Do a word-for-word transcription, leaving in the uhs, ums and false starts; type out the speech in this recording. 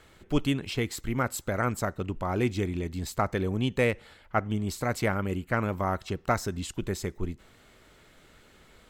Putin și-a exprimat speranța că după alegerile din Statele Unite, administrația americană va accepta să discute securitatea.